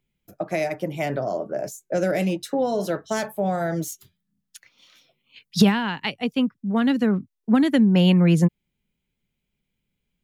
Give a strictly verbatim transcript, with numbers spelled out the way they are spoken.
okay, I can handle all of this? Are there any tools or platforms? Yeah, I, I think one of the one of the main reasons